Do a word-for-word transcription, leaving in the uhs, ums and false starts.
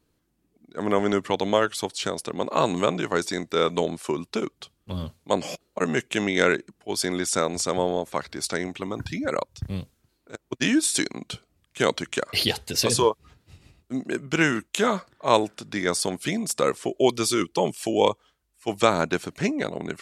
jag menar, om vi nu pratar om Microsofts tjänster, man använder ju faktiskt inte dem fullt ut. Mm. Man har mycket mer på sin licens än vad man faktiskt har implementerat. Mm. Och det är ju synd, kan jag tycka. Jättesynd. Alltså, bruka allt det som finns där få, och dessutom få, få värde för pengarna, om ni